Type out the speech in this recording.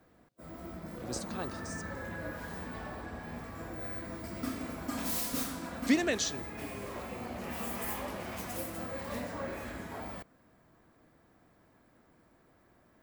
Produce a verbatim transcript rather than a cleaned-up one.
wirst du kein Christ sein. Viele Menschen